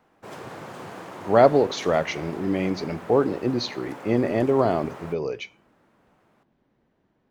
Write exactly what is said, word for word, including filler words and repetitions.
Gravel extraction remains an important industry in and around the village.